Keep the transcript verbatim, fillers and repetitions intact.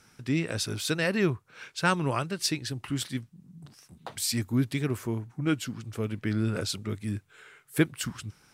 Det, altså, sådan er det jo. Så har man nogle andre ting, som pludselig siger, gud, det kan du få hundrede tusind for det billede, altså som du har givet fem tusind.